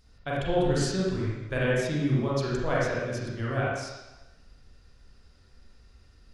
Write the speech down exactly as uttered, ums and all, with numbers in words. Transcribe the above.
I've told her simply that I'd seen you once or twice at Missus Murat's.